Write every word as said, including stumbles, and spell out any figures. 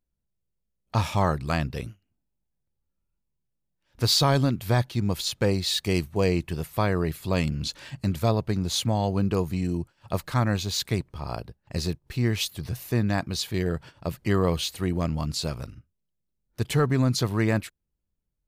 A hard landing. The silent vacuum of space gave way to the fiery flames enveloping the small window view of Connor's escape pod as it pierced through the thin atmosphere of Eros three one one seven. The turbulence of re-entry